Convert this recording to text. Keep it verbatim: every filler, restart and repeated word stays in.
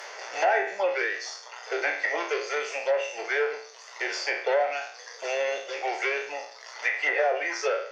Mais uma vez, eu digo que muitas vezes o nosso governo ele se torna um, um governo de que realiza